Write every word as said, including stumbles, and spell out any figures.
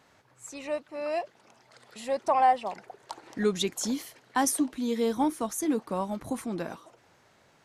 Si je peux, je tends la jambe. L'objectif, assouplir et renforcer le corps en profondeur.